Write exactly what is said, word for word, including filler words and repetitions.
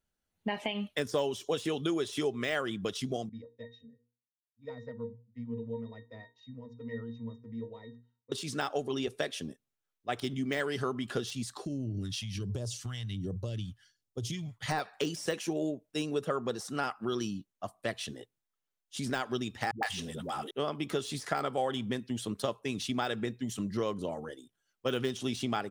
Nothing. And so what she'll do is she'll marry, but she won't be affectionate. You guys ever be with a woman like that? She wants to marry, she wants to be a wife, but she's not overly affectionate. Like, and you marry her because she's cool and she's your best friend and your buddy, but you have asexual thing with her, but it's not really affectionate. She's not really passionate about it uh, because she's kind of already been through some tough things. She might have been through some drugs already, but eventually she might have